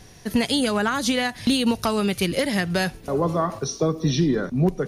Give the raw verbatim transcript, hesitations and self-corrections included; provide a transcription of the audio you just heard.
الاستثنائية والعاجلة لمقاومة الإرهاب. وضع استراتيجية متكاملة